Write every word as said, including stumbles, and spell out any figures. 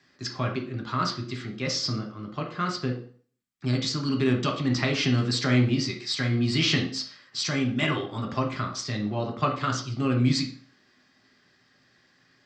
there's quite a bit in the past with different guests on the on the podcast, but you know, just a little bit of documentation of Australian music, Australian musicians, Australian metal on the podcast. And while the podcast is not a music